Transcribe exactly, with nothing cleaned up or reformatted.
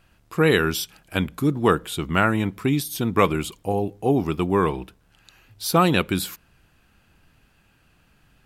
prayers, and good works of Marian priests and brothers all over the world. Sign up is free.